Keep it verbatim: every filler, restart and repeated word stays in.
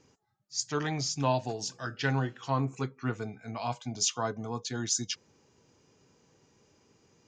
Stirling's novels are generally conflict-driven and often describe military situations.